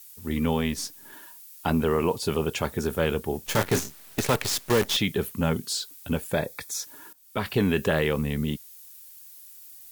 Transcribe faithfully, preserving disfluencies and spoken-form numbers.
Renoise, and there are lots of other trackers available. Trackers, it's like a spreadsheet of notes and effects. Back in the day on the Amiga,